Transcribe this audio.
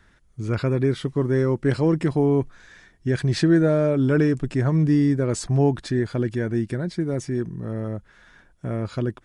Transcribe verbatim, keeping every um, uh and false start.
زه ډیر شکر دی. او پیښور کې خو یخني شوی دا لړې پکې هم دي، دغه سموک چې خلک یادوي کنه چې داسې خلک